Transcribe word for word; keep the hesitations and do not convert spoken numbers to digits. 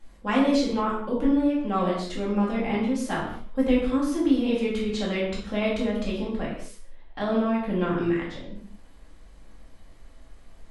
why they should not openly acknowledge to her mother and herself what their constant behavior to each other declared to have taken place, Elinor could not imagine.